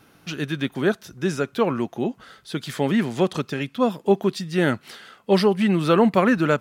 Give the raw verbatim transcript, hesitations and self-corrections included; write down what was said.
et des découvertes des acteurs locaux, ceux qui font vivre votre territoire au quotidien. Aujourd'hui, nous allons parler de la